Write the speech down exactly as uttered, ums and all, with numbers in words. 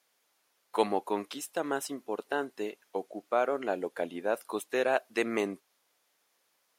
Como conquista más importante, ocuparon la localidad costera de Menton.